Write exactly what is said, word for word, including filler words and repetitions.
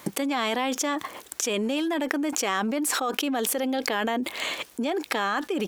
അടുത്ത ഞായറാഴ്ച ചെന്നൈയിൽ നടക്കുന്ന ചാമ്പ്യൻസ് ഹോക്കി മത്സരങ്ങൾ കാണാൻ ഞാൻ കാത്തിരിക്കും.